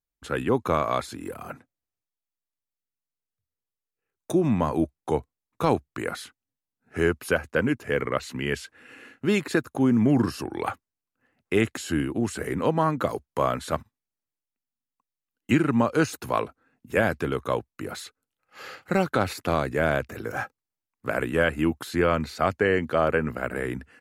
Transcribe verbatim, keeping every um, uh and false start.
joka asiaan. Kummaukko, kauppias. Höpsähtänyt herrasmies, viikset kuin mursulla. Eksyy usein omaan kauppaansa. Irma Östval, jäätelökauppias. Rakastaa jäätelöä. Värjää hiuksiaan sateenkaaren värein,